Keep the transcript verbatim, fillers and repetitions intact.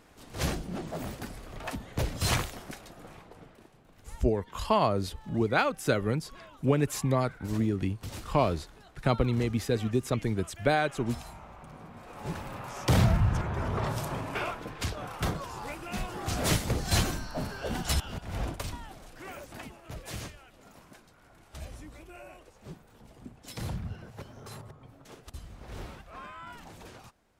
for cause without severance when it's not really cause. The company maybe says you did something that's bad, so we...